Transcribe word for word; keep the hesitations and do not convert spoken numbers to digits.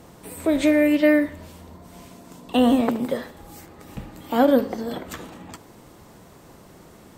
refrigerator and out of the